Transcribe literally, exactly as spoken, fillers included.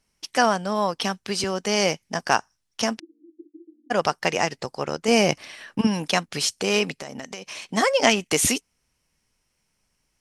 氷川のキャンプ場で、なんか、キャンプ場ばっかりあるところで、うん、キャンプして、みたいな。で、何がいいってスイ